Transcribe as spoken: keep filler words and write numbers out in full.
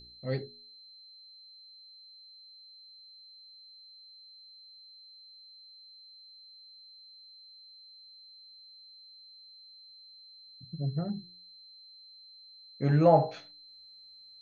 Oui. Mhm. Une lampe.